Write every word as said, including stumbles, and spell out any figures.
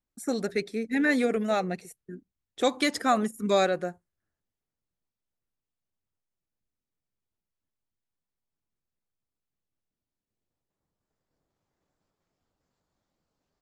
Nasıldı peki? Hemen yorumunu almak istiyorum. Çok geç kalmışsın bu arada.